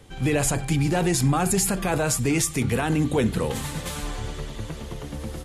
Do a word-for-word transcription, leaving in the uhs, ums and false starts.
de las actividades más destacadas de este gran encuentro.